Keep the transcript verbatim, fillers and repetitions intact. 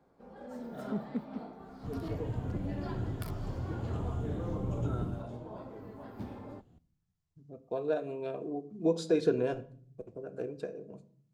Có dạng workstation này, có dạng đấy mình chạy được.